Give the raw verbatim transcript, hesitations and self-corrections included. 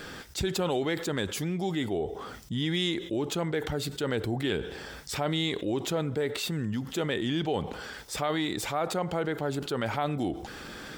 칠천오백 점의 중국이고 이 위 오천백팔십 점의 독일, 삼 위 오천백십육 점의 일본, 사 위 사천팔백팔십 점의 한국,